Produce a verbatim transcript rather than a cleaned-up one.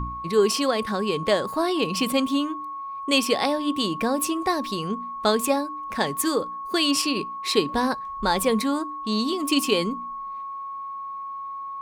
入世外桃源的花园式餐厅，内设 L E D 高清大屏，包厢、卡座、会议室、水吧、麻将桌一应俱全。